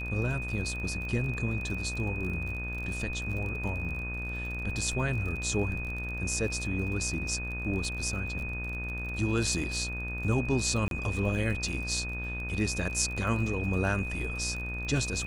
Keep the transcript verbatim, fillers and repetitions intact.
Melanthius was again going to the storeroom to fetch more armor, but the swineherd saw him and said to Ulysses, who was beside him, "Ulysses, noble son of Laertes, it is that scoundrel Melanthius, just as